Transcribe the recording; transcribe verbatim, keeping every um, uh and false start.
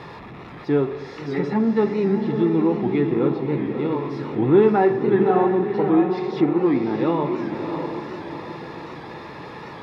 즉 세상적인 기준으로 보게 되어지면요, 오늘 말씀에 나오는 법을 지킴으로 인하여